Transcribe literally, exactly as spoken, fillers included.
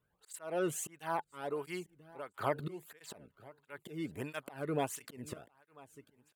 सरल सीधा आरोही र घट्दो फेसन र केही भिन्नताहरूमा सिकिन्छ।